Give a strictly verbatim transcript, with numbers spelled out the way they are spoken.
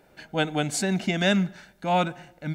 When, when sin came in, God